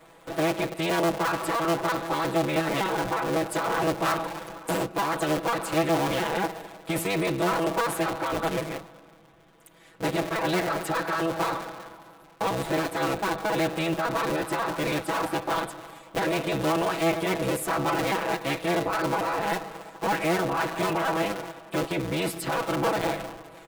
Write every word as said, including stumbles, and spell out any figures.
तीन रुपया चार रुपया पाँच जो दिया गया है बाद में चार रुपया पाँच रुपया छः जो हो गया है, किसी भी दो रुपया से आप काम कर लीजिए। देखिए पहले का छः का रुपया और दूसरे का चार रुपया, पहले तीन था बाद में चार, फिर ये चार से पाँच, यानी कि दोनों एक एक हिस्सा बढ़ गया है, एक एक भाग बढ़ा है। और एक भाग क्यों बढ़ा है? क्योंकि बीस छात्र बढ़ गए।